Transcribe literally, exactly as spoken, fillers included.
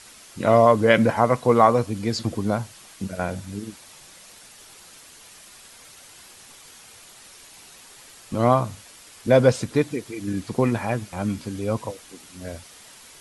اه بي- بيحرك كل عضلة الجسم كلها. ده اه لا بس بتفرق في, ال- في كل حاجة يا عم، في اللياقة وفي ال-